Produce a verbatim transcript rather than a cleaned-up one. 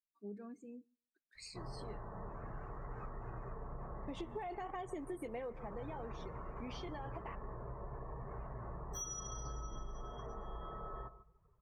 吴中心识趣。可是突然他发现自己没有船的钥匙，于是呢他打